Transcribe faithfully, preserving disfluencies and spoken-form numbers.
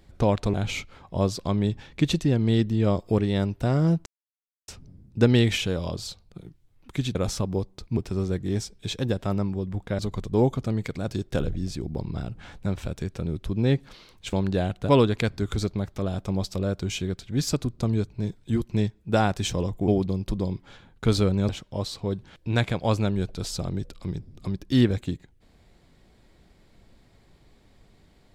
tartalás az, ami kicsit ilyen média orientált, de mégse az. Kicsit erre szabott volt ez az egész, és egyáltalán nem volt bukás azokat a dolgokat, amiket lehet, hogy egy televízióban már nem feltétlenül tudnék, és valami gyártás. Valahogy a kettő között megtaláltam azt a lehetőséget, hogy vissza tudtam jutni, jutni de át is alakul módon tudom közölni az, az, hogy nekem az nem jött össze, amit, amit, amit évekig